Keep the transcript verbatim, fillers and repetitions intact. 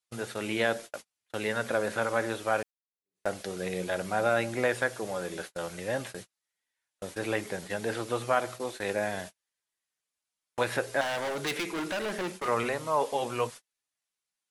donde solía, solían atravesar varios barcos, tanto de la armada inglesa como de la estadounidense. Entonces la intención de esos dos barcos era pues uh, dificultarles el problema o, o bloquear